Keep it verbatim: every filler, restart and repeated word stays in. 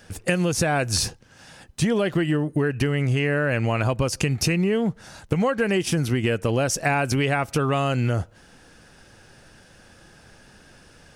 Endless ads. Do you like what you're, we're doing here and want to help us continue? The more donations we get, the less ads we have to run.